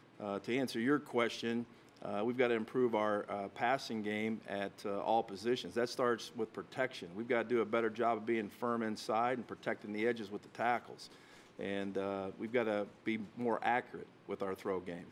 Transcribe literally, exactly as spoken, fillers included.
Uh, to answer your question, uh, we've got to improve our uh, passing game at uh, all positions. That starts with protection. We've got to do a better job of being firm inside and protecting the edges with the tackles. And uh, we've got to be more accurate with our throw game.